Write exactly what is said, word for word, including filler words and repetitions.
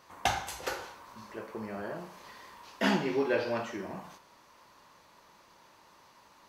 Donc la première aire, au niveau de la jointure. Hein.